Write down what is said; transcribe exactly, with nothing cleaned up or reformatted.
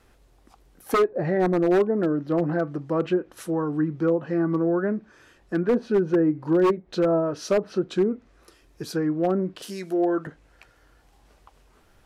fit a Hammond organ or don't have the budget for a rebuilt Hammond organ. And this is a great uh, substitute. It's a one keyboard